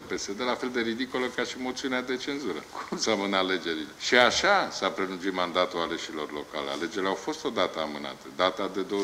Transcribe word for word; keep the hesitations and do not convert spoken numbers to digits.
P S D la fel de ridicolă ca și moțiunea de cenzură. Cum să amână alegerile? Și așa s-a prelungit mandatul aleșilor locale. Alegerile au fost odată amânate, data de